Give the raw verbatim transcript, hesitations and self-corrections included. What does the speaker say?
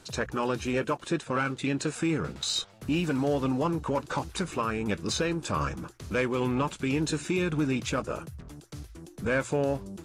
technology adopted for anti-interference, even more than one quadcopter flying at the same time, they will not be interfered with each other. Therefore,